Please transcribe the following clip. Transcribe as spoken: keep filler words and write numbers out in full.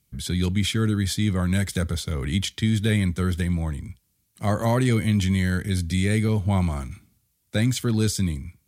so you'll be sure to receive our next episode each Tuesday and Thursday morning. Our audio engineer is Diego Huaman. Thanks for listening.